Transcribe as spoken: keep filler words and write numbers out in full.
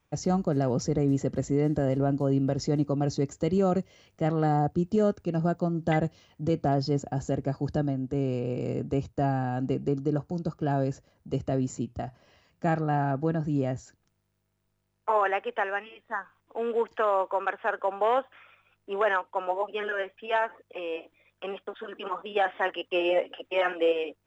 Con la vocera y vicepresidenta del Banco de Inversión y Comercio Exterior, Carla Pitiot, que nos va a contar detalles acerca justamente de, esta, de, de, de los puntos claves de esta visita. Carla, buenos días. Hola, ¿qué tal, Vanessa? Un gusto conversar con vos. Y bueno, como vos bien lo decías, eh, en estos últimos días ya que, que, que quedan de,